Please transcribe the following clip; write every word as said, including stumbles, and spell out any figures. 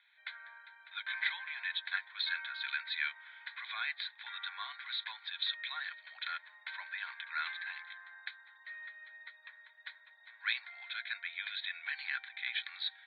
The control unit Aquacenter Silencio provides for the demand-responsive supply of water from the underground tank. Rainwater can be used in many applications,